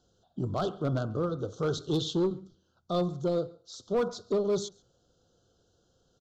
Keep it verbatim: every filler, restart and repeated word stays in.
You might remember the first issue of the Sports Illustrated